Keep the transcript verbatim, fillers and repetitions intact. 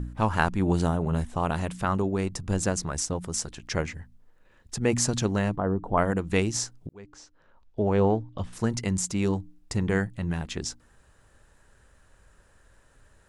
How happy was I when I thought I had found a way to possess myself of such a treasure. To make such a lamp I required a vase, wicks, oil, a flint and steel, tinder, and matches.